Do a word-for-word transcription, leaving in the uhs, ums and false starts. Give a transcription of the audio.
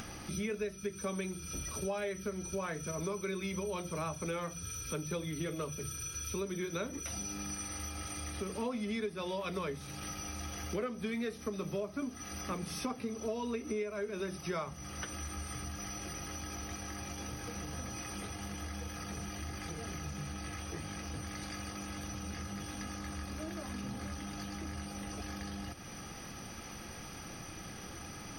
Hear this becoming quieter and quieter. I'm not going to leave it on for half an hour until you hear nothing. So let me do it now. So all you hear is a lot of noise. What I'm doing is from the bottom, I'm sucking all the air out of this jar.